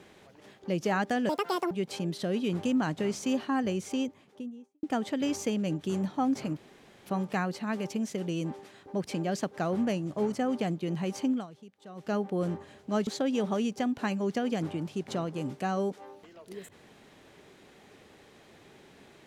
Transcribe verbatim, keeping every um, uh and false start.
嚟自亞德倫越潛水員兼麻醉師哈里斯建議先救出呢四名健康情況較差嘅青少年。目前有十九名澳洲人員喺清萊協助救援，外需要可以增派澳洲人員協助營救。